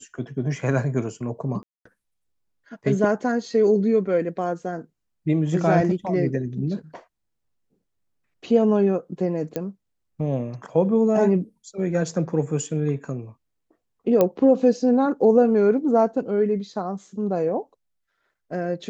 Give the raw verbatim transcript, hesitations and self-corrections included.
Kötü kötü şeyler görürsün, okuma. Peki Zaten şey oluyor böyle bazen, bir müzik aleti çalmayı özellikle denedin mi? piyanoyu denedim. Hmm. Hobi olarak Hani yoksa böyle gerçekten profesyonel yıkan mı? yok, profesyonel olamıyorum. Zaten öyle bir şansım da yok. Ee, çünkü